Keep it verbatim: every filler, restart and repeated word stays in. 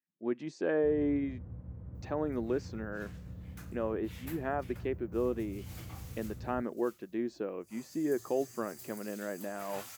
would you say telling the listener, you know, if you have the capability and the time at work to do so, if you see a cold front coming in right now